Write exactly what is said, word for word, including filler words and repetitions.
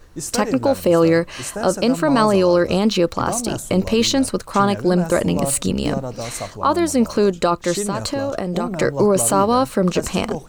technical failure of inframalleolar angioplasty in patients with chronic limb-threatening ischemia. Others include Doctor Sato and Doctor Urasawa from Japan.